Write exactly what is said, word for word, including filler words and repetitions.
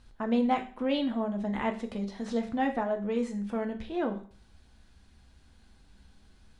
I mean, that greenhorn of an advocate has left no valid reason for an appeal.